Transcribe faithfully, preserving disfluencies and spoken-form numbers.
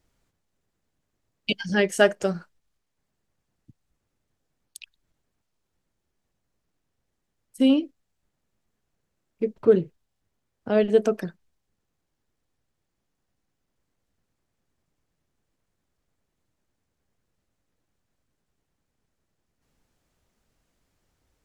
Ajá, exacto. Sí, qué cool. A ver, te toca.